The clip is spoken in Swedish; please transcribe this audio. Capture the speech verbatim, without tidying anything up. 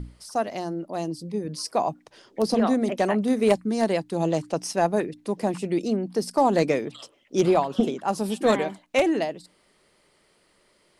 en och ens budskap. Och som ja, du Mickan, exakt. Om du vet med dig att du har lätt att sväva ut, då kanske du inte ska lägga ut i realtid. Alltså förstår Nej. du? Eller